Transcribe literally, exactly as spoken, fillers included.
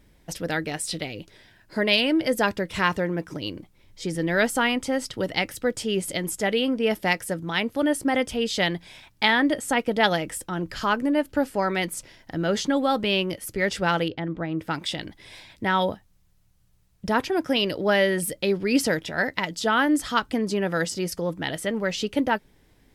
with our guest today. Her name is Doctor Catherine McLean. She's a neuroscientist with expertise in studying the effects of mindfulness meditation and psychedelics on cognitive performance, emotional well-being, spirituality, and brain function. Now, Doctor McLean was a researcher at Johns Hopkins University School of Medicine, where she conducted